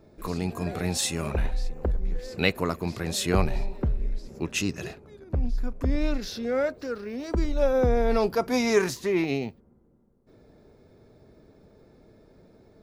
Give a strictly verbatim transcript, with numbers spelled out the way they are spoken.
con l'incomprensione, né con la comprensione uccidere. Non capirsi è terribile, non capirsi.